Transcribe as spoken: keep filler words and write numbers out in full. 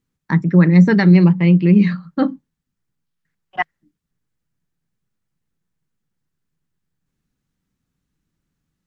Así que bueno, eso también va a estar incluido.